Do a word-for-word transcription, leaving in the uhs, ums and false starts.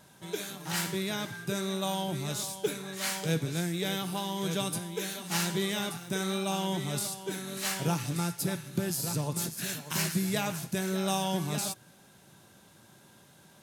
ابي عبد الله هست قبله حاجات ابي عبد الله هست رحمت بالذات ابي عبد الله هست